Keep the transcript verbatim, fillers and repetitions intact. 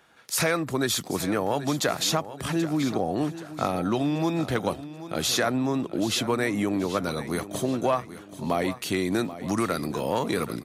사연 보내실 곳은요. 문자 샵 팔구일공, 아, 롱문 백 원, 아, 샷문 오십 원의 이용료가 나가고요. 콩과 마이케이는 무료라는 거 여러분